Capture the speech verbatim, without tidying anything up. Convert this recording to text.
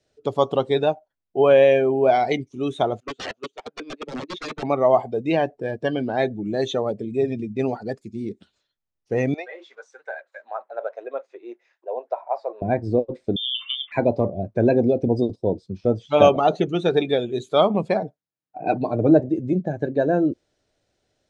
فترة كده و وأعين فلوس على فلوس على فلوس لحد ما أجيبها، ما أجيش أجيبها مرّة واحدة، دي هت هتعمل معايا جُلاشة وهتلجأ لي للدين وحاجات كتير، فاهمني؟ ماشي، بس أنت أ ما أنا باكلمك في إيه، لو أنت حصل معاك ظرف حاجة طارئة، التلاجة دلوقتي باظت خالص مش راضية فلو تشتغل. معاكش فلوس هتلجأ للقسط، آه ما فعلًا. أ ما أنا باقول لك دي دي أنت هتلجأ لها ل